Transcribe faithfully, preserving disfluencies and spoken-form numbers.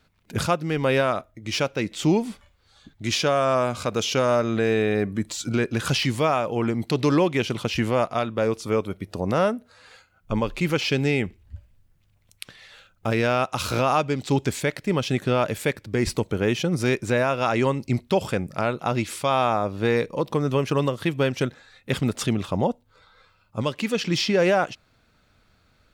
אחד מהם היה גישת העיצוב, גישה חדשה לביצ... לחשיבה או למתודולוגיה של חשיבה על בעיות צבאיות ופתרונן. המרכיב השני היה הכרעה באמצעות אפקטים, מה שנקרא Effect Based Operation, זה, זה היה רעיון עם תוכן על עריפה ועוד כל מיני דברים שלא נרחיב בהם של איך מנצחים מלחמות. המרכיב השלישי היה